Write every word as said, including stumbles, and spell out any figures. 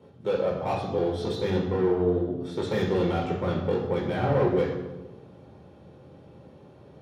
the, a possible sustainable sustainability master plan bullet point now, or wait?